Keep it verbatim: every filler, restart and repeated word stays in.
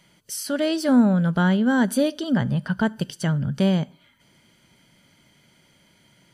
それ以上の場合は税金がね、かかってきちゃうので、